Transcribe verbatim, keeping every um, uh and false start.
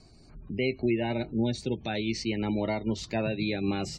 de cuidar nuestro país y enamorarnos cada día más